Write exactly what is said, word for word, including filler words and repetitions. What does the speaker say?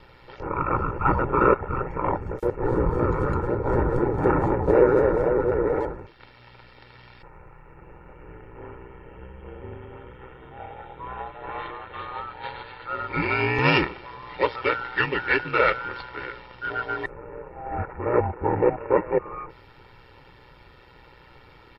What's that fumigated atmosphere?